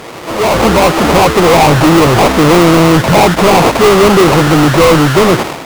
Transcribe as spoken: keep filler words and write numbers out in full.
Welcome back to Talking Around the Podcast. The podcast still windows of the majority dinner.